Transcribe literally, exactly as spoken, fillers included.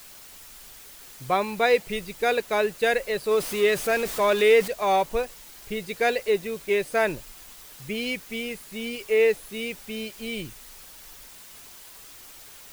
Bombay physical culture association college of physical education, B P C A C P E